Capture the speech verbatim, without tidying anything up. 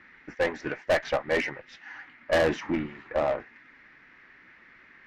the things that affects our measurements. As we uh,